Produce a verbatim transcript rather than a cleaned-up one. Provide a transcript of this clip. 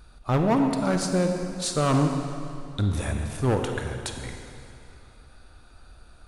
I want, I said, some, and then thought occurred to me.